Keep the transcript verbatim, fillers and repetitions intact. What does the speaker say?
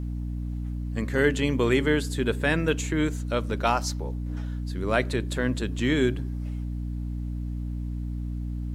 encouraging believers to defend the truth of the gospel. So we'd like to turn to Jude